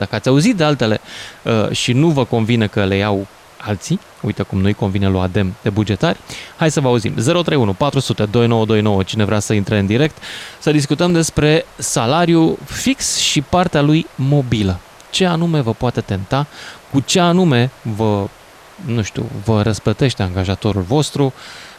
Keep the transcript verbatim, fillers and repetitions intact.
Dacă ați auzit de altele uh, și nu vă convine că le iau alții, uite cum nu-i convine lui Adem de bugetari, hai să vă auzim. zero trei unu patru zero zero doi nouă doi nouă, cine vrea să intre în direct, să discutăm despre salariu fix și partea lui mobilă. Ce anume vă poate tenta, cu ce anume vă, nu știu, vă răsplătește angajatorul vostru,